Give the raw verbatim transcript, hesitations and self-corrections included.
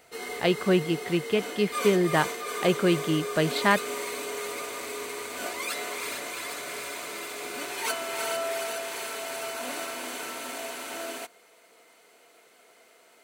ꯑꯩꯈꯣꯏꯒꯤ ꯀ꯭ꯔꯤꯀꯦꯠꯀꯤ ꯐꯤꯜꯗ ꯑꯩꯈꯣꯏꯒꯤ ꯄꯩꯁꯥ